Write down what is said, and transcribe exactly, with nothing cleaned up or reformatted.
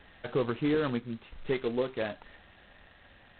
back over here, and we can t take a look at